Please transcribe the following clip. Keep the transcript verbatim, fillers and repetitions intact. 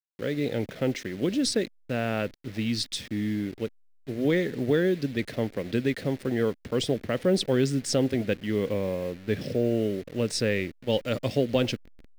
reggae and country. Would you say that these two, like, where where did they come from? Did they come from your personal preference, or is it something that you, uh, the whole, let's say, well, a, a whole bunch of